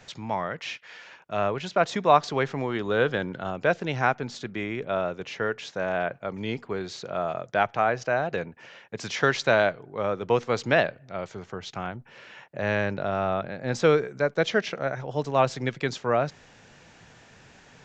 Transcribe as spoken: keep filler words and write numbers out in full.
March, uh, which is about two blocks away from where we live. And uh, Bethany happens to be uh, the church that uh, Monique was uh, baptized at. And it's a church that uh, the both of us met uh, for the first time. And, uh, and so that, that church uh, holds a lot of significance for us.